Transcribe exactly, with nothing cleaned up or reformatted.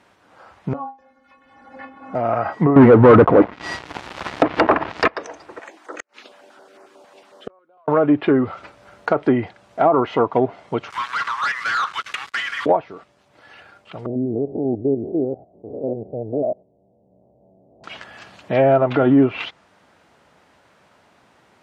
not uh, moving it vertically. So now I'm ready to cut the outer circle, which will leave a ring there, which will be the washer. So I'm going to use this little bit here, and I'm going to use